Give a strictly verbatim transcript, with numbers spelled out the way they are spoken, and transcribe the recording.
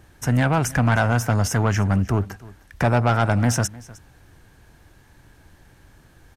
Ensenyava als camarades de la seva joventut, cada vegada més